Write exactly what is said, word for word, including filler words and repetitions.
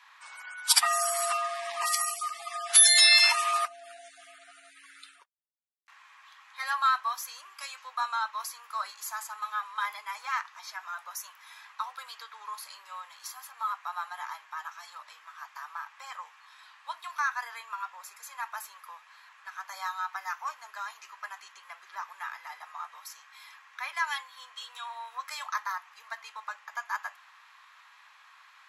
Hello mga bossing, kayo po ba mga bossing ko ay isa sa mga mananaya? Asya mga bossing, ako po may tuturo sa inyo na isa sa mga pamamaraan para kayo ay makatama. Pero, huwag niyong kakaririn mga bossing kasi napasin ko, nakataya nga pala ako, hanggang hindi ko pa natitignan, bigla ko naalala mga bossing. Kailangan hindi nyo, huwag kayong atat, yung pati po pag atat-atat